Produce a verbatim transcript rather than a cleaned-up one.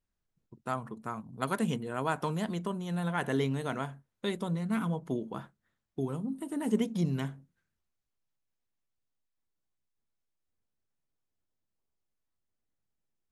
ถูกต้องถูกต้องเราก็จะเห็นอยู่แล้วว่าตรงเนี้ยมีต้นนี้นะเราก็อาจจะเล็งไว้ก่อนว่าเอ้ยต้นเนี้ยน่าเอามาปลูกว่ะปลูกแล้วมันก็น่าจะได้กินนะ